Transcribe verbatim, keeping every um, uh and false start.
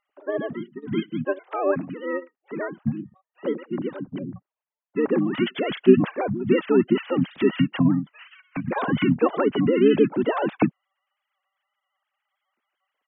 Der Möglichkeitsgegenstand, wer sollte sonst für sie tun? Da sind doch heute in der Regel gute ausgebildet.